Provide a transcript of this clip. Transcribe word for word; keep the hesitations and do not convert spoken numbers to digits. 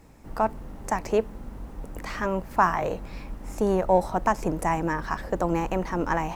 ก็จากที่ทางฝ่าย ซี อี โอ เขาตัดสินใจมาค่ะคือตรงนี้เอ็มทำอะไร